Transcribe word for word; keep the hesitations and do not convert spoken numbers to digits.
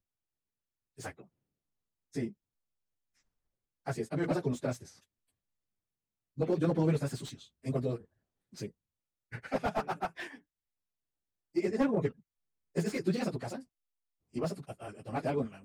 Exacto. Sí, así es. A mí me pasa con los trastes. No puedo, yo no puedo ver los trastes sucios. En cuanto... Sí. Y es, es algo como que... Es, es que tú llegas a tu casa y vas a, tu, a, a tomarte algo en la,